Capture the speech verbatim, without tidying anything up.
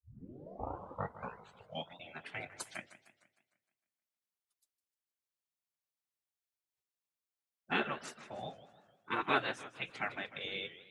Opening the train district. That looks full. Uh, oh, this picture might be